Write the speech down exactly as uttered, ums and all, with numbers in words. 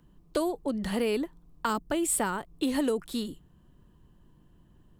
तो उद्धरेल आपैसा इहलोकी.